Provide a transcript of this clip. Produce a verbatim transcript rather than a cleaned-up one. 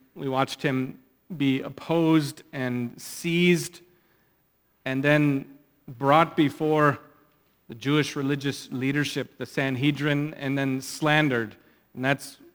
We watched him be opposed and seized and then brought before the Jewish religious leadership, the Sanhedrin, and then slandered. And that's